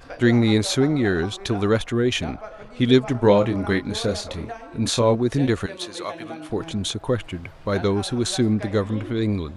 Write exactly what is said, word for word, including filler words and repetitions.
During the ensuing years, till the Restoration, he lived abroad in great necessity, and saw with indifference his opulent fortune sequestered by those who assumed the government of England.